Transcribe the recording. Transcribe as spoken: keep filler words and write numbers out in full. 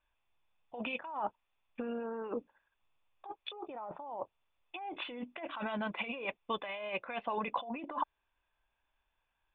거기가 그 서쪽이라서 해 질 때 가면은 되게 예쁘대. 그래서 우리 거기도